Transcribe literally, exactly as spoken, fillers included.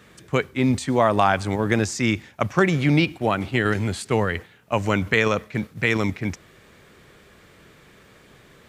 put into our lives. And we're going to see a pretty unique one here in the story of when Balaam, Balaam continued.